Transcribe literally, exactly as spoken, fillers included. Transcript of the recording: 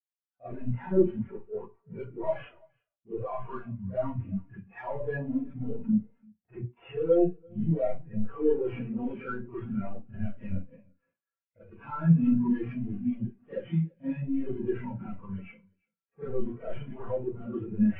An intelligence report that Russia was offering bounties to Taliban militants to kill U S and coalition military personnel in Afghanistan. At the time, the information was deemed sketchy and needed additional confirmation. Further discussions were held with members of the National